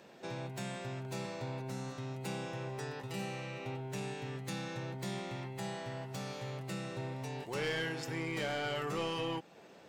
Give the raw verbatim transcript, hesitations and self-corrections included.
Where's the arrow?